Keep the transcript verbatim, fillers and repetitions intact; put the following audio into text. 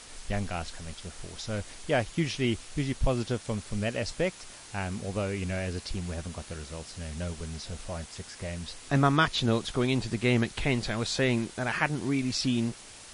young guys coming to the fore. So yeah, hugely hugely positive from from that aspect. Um, although, you know, as a team we haven't got the results. You know, no wins so far in six games. In my match notes going into the game at Kent, I was saying that I hadn't really seen